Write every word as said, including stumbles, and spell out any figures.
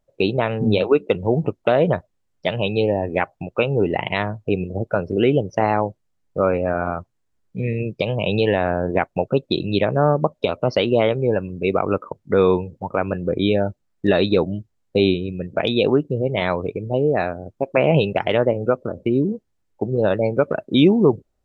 kỹ Ừ. năng giải quyết tình huống thực tế nè, chẳng hạn như là gặp một cái người lạ thì mình phải cần xử lý làm sao, rồi ờ, ừm, chẳng hạn như là gặp một cái chuyện gì đó nó bất chợt nó xảy ra, giống như là mình bị bạo lực học đường hoặc là mình bị ờ, lợi dụng, thì mình phải giải quyết như thế nào. Thì em thấy là các bé hiện tại đó đang rất là thiếu, cũng như là đang rất là yếu luôn.